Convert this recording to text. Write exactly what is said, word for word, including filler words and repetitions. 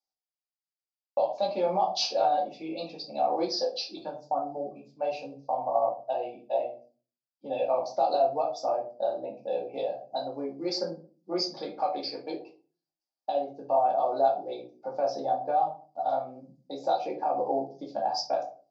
Well, thank you very much. Uh, if you're interested in our research, you can find more information from our a, a you know our StatLab website uh, linked over here. And we recent recently published a book edited by our lab lead, Professor Yang Gao. Um, it's actually covered all the different aspects